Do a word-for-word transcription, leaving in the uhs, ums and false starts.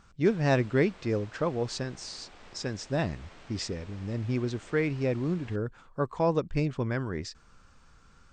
"You have had a great deal of trouble since since then," he said, and then he was afraid he had wounded her or called up painful memories.